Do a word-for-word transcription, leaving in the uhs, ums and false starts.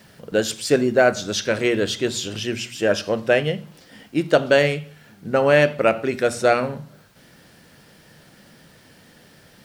das especialidades das carreiras que esses regimes especiais contêm, e também não é para aplicação